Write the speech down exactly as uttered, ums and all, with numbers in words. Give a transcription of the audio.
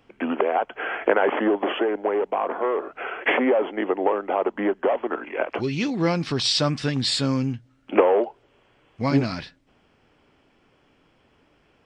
do that, and I feel the same way about her. She hasn't even learned how to be a governor yet. Will you run for something soon? No. Why not?